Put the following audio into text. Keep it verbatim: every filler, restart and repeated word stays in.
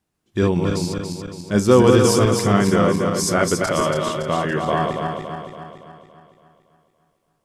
illness, as though it is some kind of sabotage by your body.